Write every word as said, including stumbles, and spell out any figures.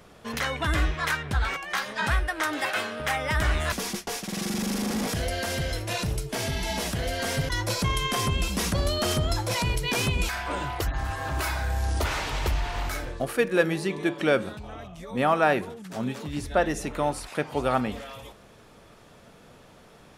On fait de la musique de club, mais en live, on n'utilise pas des séquences préprogrammées.